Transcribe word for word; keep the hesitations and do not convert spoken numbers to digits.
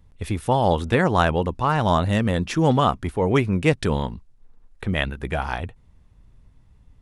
If he falls, they're liable to pile on him and chew him up before we can get to him," commanded the guide.